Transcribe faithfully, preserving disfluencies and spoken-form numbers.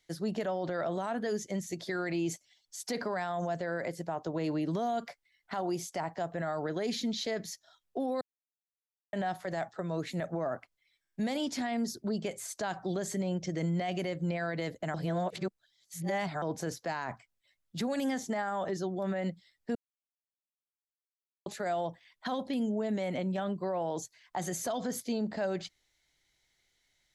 as we get older, a lot of those insecurities stick around, whether it's about the way we look, how we stack up in our relationships, or enough for that promotion at work. Many times we get stuck listening to the negative narrative and that holds us back. Joining us now is a woman who trail helping women and young girls as a self-esteem coach